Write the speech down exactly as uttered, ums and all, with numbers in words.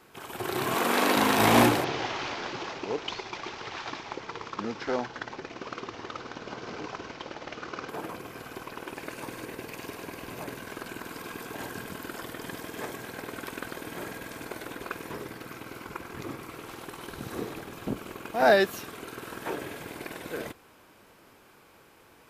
Whoops. Neutral. Alright.